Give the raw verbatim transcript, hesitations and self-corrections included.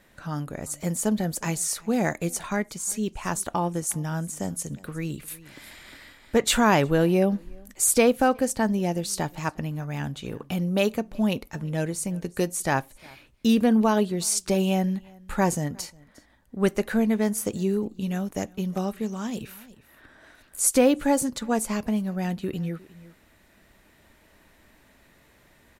Congress. And sometimes I swear it's hard to see past all this nonsense and grief. But try, will you? Stay focused on the other stuff happening around you and make a point of noticing the good stuff, even while you're staying present with the current events that you, you know, that involve your life. Stay present to what's happening around you in your